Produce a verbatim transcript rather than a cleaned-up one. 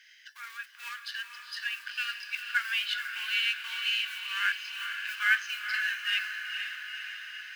were reported to include information politically embarrassing to detect.